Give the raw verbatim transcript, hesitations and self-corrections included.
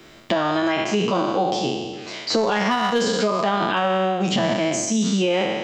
down and I click on OK. So I have this drop down arrow which I can see here.